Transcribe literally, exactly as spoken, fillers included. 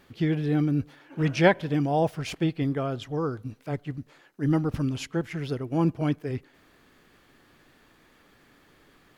persecuted him and rejected him, all for speaking God's word. In fact, you remember from the scriptures that at one point they